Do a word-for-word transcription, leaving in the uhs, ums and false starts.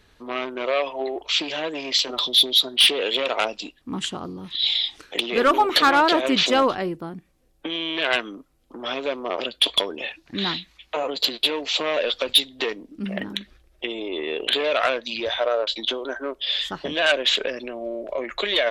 ما نراه في هذه السنة خصوصا شيء غير عادي ما شاء الله، برغم حرارة الجو أيضا. نعم، هذا ما أردت قوله. نعم، حرارة الجو فائقة جدا. نعم. غير عادية حرارة الجو. نحن صحيح. نعرف أنه أو الكل يعرف